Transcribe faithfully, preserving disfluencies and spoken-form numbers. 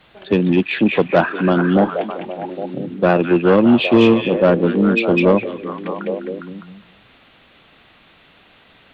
تریلیشون تا بهمن ماه برگزار میشه و بعد از این انشالله